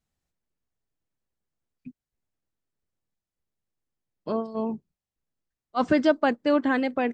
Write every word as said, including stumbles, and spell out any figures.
ओ, और फिर जब पत्ते उठाने पड़ते